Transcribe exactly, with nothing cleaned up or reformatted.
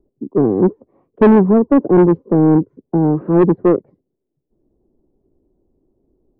Grant, can you help us understand uh, how this works?